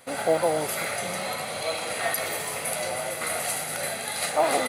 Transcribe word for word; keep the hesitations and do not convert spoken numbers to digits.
Hold on. Oh.